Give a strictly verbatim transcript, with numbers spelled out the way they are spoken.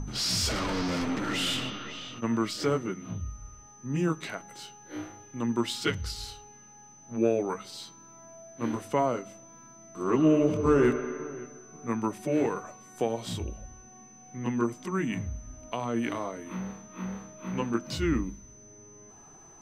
Salamanders. Number seven, meerkat. Number six, walrus. Number five, gorilla with brave. Number four, fossil. Number three, aye aye. Number two,